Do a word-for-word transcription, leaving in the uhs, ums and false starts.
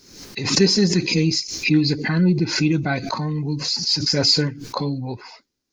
If this is the case, he was apparently defeated by Coenwulf's successor, Ceolwulf.